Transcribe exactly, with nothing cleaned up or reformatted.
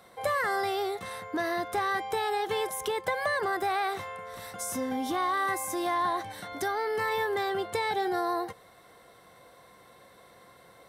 またテレビつけたままですやすやどんな夢見てるの？